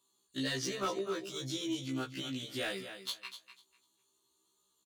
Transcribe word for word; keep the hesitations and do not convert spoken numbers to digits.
Lazima uwe kijijini Jumapili ijayo.